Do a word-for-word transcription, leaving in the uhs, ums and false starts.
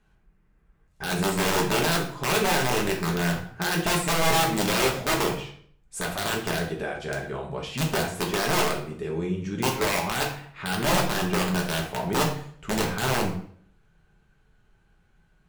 عزیزان دلم کار برنامه میکنم، هر کسی را بیدار باش. سفرم که اگه در جریان باشی دست جلال میده و اینجوری راحت همه پنجاه نفر فامیل توی هم